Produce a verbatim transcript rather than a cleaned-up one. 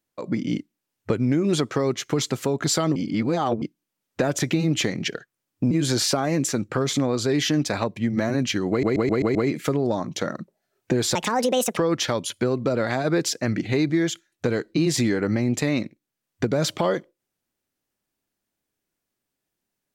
what we eat. But Noom's approach puts the focus on we eat well. That's a game changer. It uses science and personalization to help you manage your weight, weight, weight, weight, weight for the long term. Their psychology-based approach helps build better habits and behaviors that are easier to maintain. The best part?